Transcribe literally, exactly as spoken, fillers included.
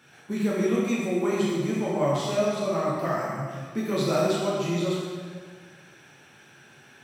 We can be looking for ways to give of ourselves and our time, because that is what Jesus